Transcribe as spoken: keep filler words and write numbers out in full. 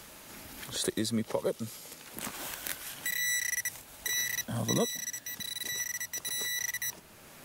I'll stick these in my pocket and have a look.